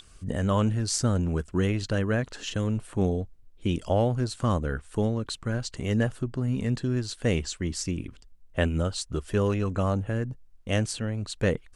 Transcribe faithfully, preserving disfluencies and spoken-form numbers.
And on his Son with rays direct shone full, he all his Father full expressed ineffably into his face received, and thus the filial Godhead answering spake,